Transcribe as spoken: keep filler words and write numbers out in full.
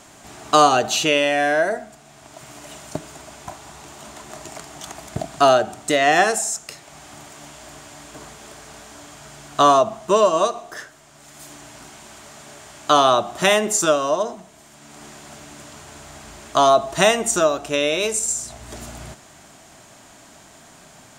A chair. A desk. A book. A pencil. A pencil case.